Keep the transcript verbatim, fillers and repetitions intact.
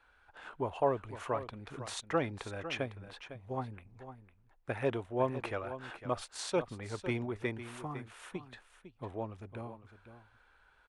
were horribly frightened and strained to their chains, whining. The head of one killer must certainly have been within five feet of one of the dogs.